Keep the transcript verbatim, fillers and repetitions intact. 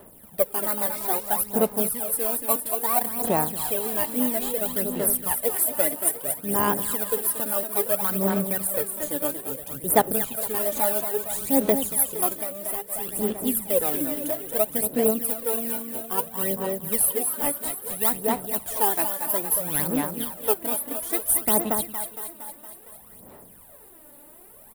do pana marszałka z propozycją otwarcia się na inne środowiska eksperckie, na środowisko naukowe, mamy Uniwersytet Przyrodniczy. Zaprosić należałoby przede wszystkim organizacje i izby rolnicze, protestujących rolników, aby wysłuchać, w jakich obszarach chcą zmian, po prostu przedstawić